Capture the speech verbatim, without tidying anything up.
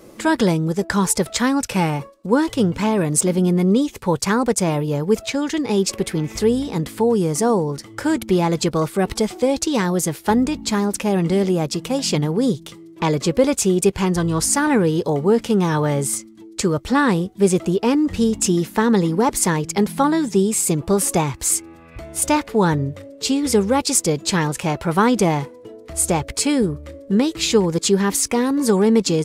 Struggling with the cost of childcare, working parents living in the Neath Port Talbot area with children aged between three and four years old could be eligible for up to thirty hours of funded childcare and early education a week. Eligibility depends on your salary or working hours. To apply, visit the N P T Family website and follow these simple steps. Step one. Choose a registered childcare provider. Step two. Make sure that you have scans or images